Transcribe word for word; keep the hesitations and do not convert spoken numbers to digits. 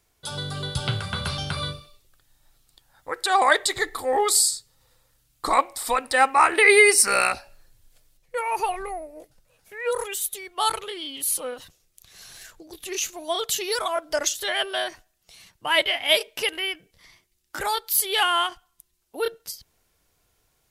Und der heutige Gruß kommt von der Marliese. Ja, hallo, hier ist die Marliese. Und ich wollte hier an der Stelle meine Enkelin Grazia und